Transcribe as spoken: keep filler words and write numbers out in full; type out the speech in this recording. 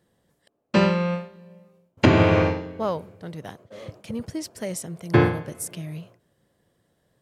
Whoa, don't do that. Can you please play something a little bit scary?